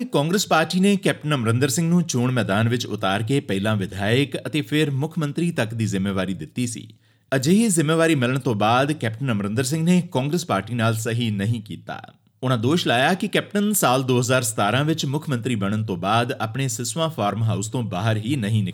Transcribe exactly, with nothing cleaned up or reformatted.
Congress party ਨੇ captain Amarinder Singh ਨੂੰ ਚੋਣ ਮੈਦਾਨ ਵਿੱਚ ਉਤਾਰ ਕੇ ਪਹਿਲਾਂ ਵਿਧਾਇਕ ਅਤੇ ਫਿਰ ਮੁੱਖ ਮੰਤਰੀ ਤੱਕ ਦੀ ਜ਼ਿੰਮੇਵਾਰੀ ਦਿੱਤੀ ਸੀ। ਅਜਿਹੀ ਜ਼ਿੰਮੇਵਾਰੀ ਮਿਲਣ ਤੋਂ ਬਾਅਦ ਕੈਪਟਨ ਅਮਰਿੰਦਰ ਸਿੰਘ ਨੇ ਕਾਂਗਰਸ ਪਾਰਟੀ ਨਾਲ ਸਹੀ ਨਹੀਂ ਕੀਤਾ। ਉਨ੍ਹਾਂ ਦੋਸ਼ ਲਾਇਆ ਕਿ ਕੈਪਟਨ ਸਾਲ ਦੋ ਹਜ਼ਾਰ ਸਤਾਰਾਂ ਵਿੱਚ ਮੁੱਖ ਮੰਤਰੀ ਬਣਨ ਤੋਂ ਬਾਅਦ ਆਪਣੇ ਸਿਸਵਾ ਫਾਰਮ ਹਾਊਸ ਤੋਂ ਬਾਹਰ ਹੀ ਨਹੀਂ ਨਿਕਲਿਆ।